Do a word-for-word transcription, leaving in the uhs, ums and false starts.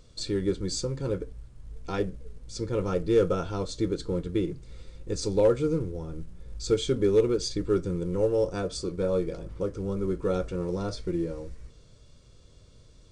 here gives me some kind of I, some kind of idea about how steep it's going to be. It's larger than one, so it should be a little bit steeper than the normal absolute value line, like the one that we graphed in our last video.